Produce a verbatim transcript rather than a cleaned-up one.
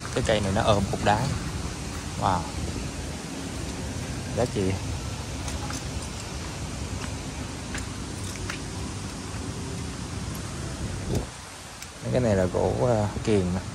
Cái cây này nó ôm cục đá. Wow, giá trị. Cái này là gỗ uh, kiềng.